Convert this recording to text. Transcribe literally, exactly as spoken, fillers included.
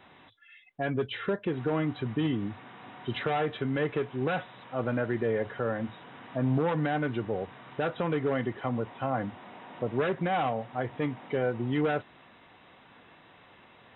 And the trick is going to be to try to make it less of an everyday occurrence and more manageable. That's only going to come with time. But right now, I think uh, the U S